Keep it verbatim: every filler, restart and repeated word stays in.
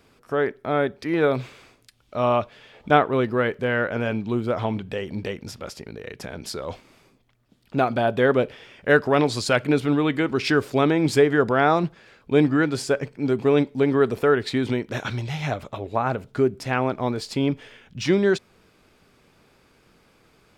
Great idea. Uh, not really great there. And then lose at home to Dayton. Dayton's the best team in the A ten, so not bad there. But Eric Reynolds the second has been really good. Rasheer Fleming, Xavier Brown, Lynn Greer the second, the Lynn Greer the third, excuse me. I mean, they have a lot of good talent on this team. Juniors.